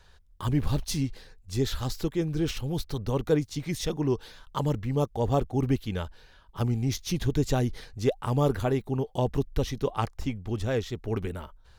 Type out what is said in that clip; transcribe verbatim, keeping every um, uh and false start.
আমি ভাবছি যে স্বাস্থ্যকেন্দ্রের সমস্ত দরকারি চিকিৎসাগুলো আমার বীমা কভার করবে কিনা। আমি নিশ্চিত হতে চাই যে আমার ঘাড়ে কোনো অপ্রত্যাশিত আর্থিক বোঝা এসে পড়বে না।